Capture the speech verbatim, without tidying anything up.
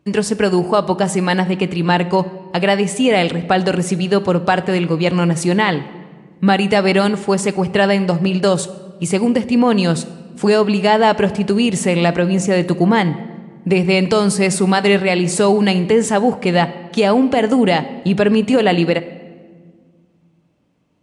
El encuentro se produjo a pocas semanas de que Trimarco agradeciera el respaldo recibido por parte del gobierno nacional. Marita Verón fue secuestrada en dos mil dos y, según testimonios, fue obligada a prostituirse en la provincia de Tucumán. Desde entonces, su madre realizó una intensa búsqueda que aún perdura y permitió la liberación.